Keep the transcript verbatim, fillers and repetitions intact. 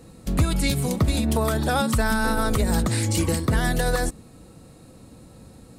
Beautiful people love Zambia. She the land of the